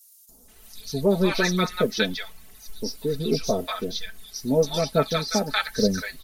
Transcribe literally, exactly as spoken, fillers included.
Uważaj pan na przeciąg. Powtórzę uparcie. Można czasem kark skręcić.